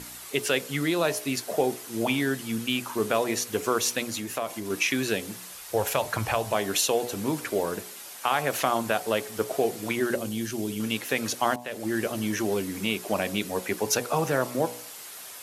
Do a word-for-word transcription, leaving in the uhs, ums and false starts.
it's like you realize these, quote, weird, unique, rebellious, diverse things you thought you were choosing or felt compelled by your soul to move toward. I have found that, like, the, quote, weird, unusual, unique things aren't that weird, unusual, or unique when I meet more people. It's like, oh, there are more